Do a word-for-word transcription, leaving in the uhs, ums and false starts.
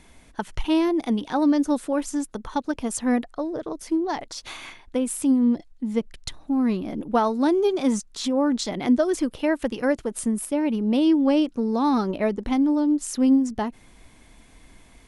Of Pan and the elemental forces, the public has heard a little too much. They seem Victorian, while London is Georgian, and those who care for the earth with sincerity may wait long ere the pendulum swings back.